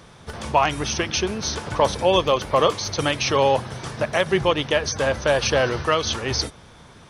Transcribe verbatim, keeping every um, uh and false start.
Buying restrictions across all of those products to make sure that everybody gets their fair share of groceries.